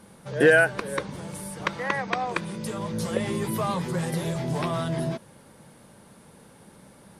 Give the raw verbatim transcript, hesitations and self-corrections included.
Yeah. Okay, I'm out. You don't play, you've already won.